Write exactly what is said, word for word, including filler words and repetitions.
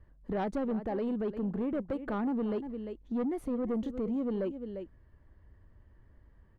ராஜாவின் தலையில் வைக்கும் கிரீடத்தை காணவில்லை. என்ன செய்வதென்று தெரியவில்லை.